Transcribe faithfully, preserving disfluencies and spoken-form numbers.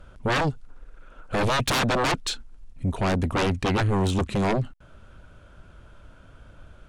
"Well, have you tied the knot?" inquired the grave digger, who was looking on.